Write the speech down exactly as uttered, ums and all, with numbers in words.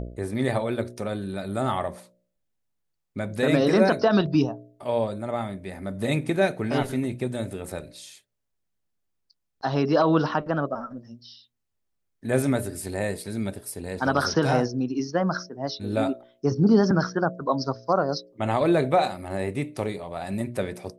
يا زميلي هقول لك الطريقه اللي اللي انا اعرفها مبدئيا تمام، اللي انت كده. بتعمل بيها. اه اللي انا بعمل بيها مبدئيا كده، كلنا حلو. عارفين ان الكبده ما تتغسلش. اهي دي اول حاجه انا ما بعملهاش. لازم ما تغسلهاش، لازم ما تغسلهاش لو انا بغسلها يا غسلتها. زميلي، ازاي ما اغسلهاش يا زميلي؟ لا، يا زميلي لازم اغسلها، بتبقى مزفره يا اسطى. ما انا هقول لك بقى، ما هي دي الطريقه بقى، ان انت بتحط